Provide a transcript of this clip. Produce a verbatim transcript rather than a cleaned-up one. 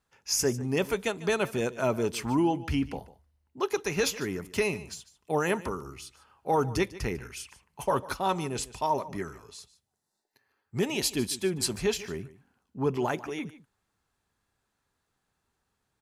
significant benefit of its ruled people. Look at the history of kings, or emperors, or dictators, or communist politburos. Many astute students of history would likely